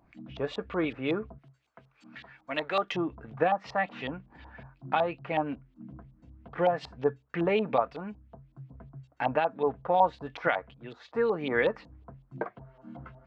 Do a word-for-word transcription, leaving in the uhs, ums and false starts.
just a preview. When I go to that section, I can press the play button and that will pause the track. You'll still hear it,